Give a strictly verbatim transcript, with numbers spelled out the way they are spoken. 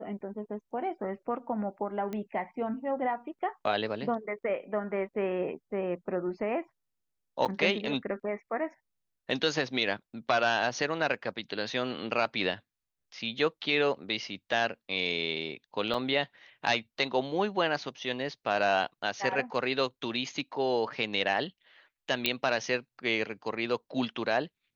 Entonces es por eso, es por como por la ubicación geográfica Vale, vale. donde se, donde se, se produce eso. Ok, Entonces yo en- creo que es por eso. entonces mira, para hacer una recapitulación rápida, si yo quiero visitar eh, Colombia, ahí tengo muy buenas opciones para hacer Claro, recorrido turístico general, también para hacer eh, recorrido cultural.